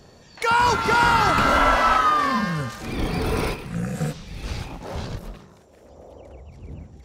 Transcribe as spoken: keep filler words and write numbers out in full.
Go, go!